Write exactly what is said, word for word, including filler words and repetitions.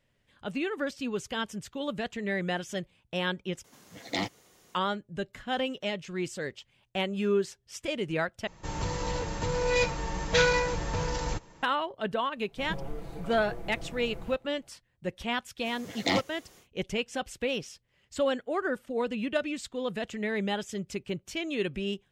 of the University of Wisconsin School of Veterinary Medicine, and it's on the cutting-edge research and use state-of-the-art tech. How a dog, a cat, the x-ray equipment, the CAT scan equipment, it takes up space. So in order for the U W School of Veterinary Medicine to continue to be